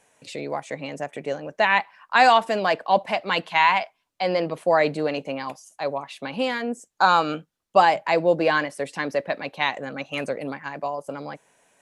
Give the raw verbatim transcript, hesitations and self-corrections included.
make sure you wash your hands after dealing with that. I often like, I'll pet my cat and then before I do anything else, I wash my hands. Um, but I will be honest, there's times I pet my cat and then my hands are in my eyeballs and I'm like,